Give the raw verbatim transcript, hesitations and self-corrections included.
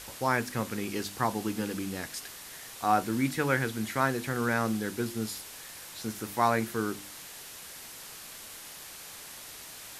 appliance company is probably going to be next. Uh, the retailer has been trying to turn around their business since the filing for